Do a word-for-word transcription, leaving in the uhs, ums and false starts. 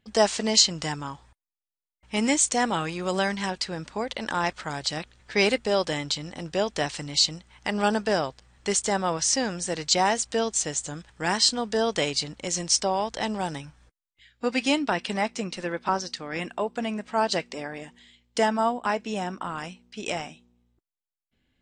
Definition Demo. In this demo, you will learn how to import an iProject, create a build engine and build definition, and run a build. This demo assumes that a Jazz Build System Rational Build Agent is installed and running. We'll begin by connecting to the repository and opening the project area, Demo I B M I P A.